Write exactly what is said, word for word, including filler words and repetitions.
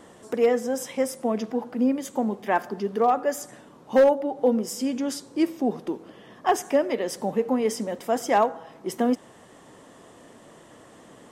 Presas responde por crimes como tráfico de drogas, roubo, homicídios e furto. As câmeras com reconhecimento facial estão